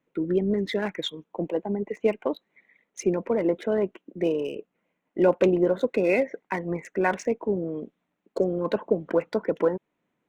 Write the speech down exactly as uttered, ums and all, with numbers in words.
tú bien mencionas que son completamente ciertos, sino por el hecho de, de lo peligroso que es al mezclarse con, con otros compuestos que pueden